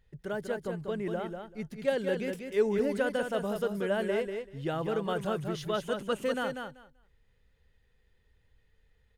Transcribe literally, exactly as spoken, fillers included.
मित्राच्या कंपनीला इतक्या लगेच एवढे जादा सभासद मिळाले यावर माझा विश्वासच बसेना.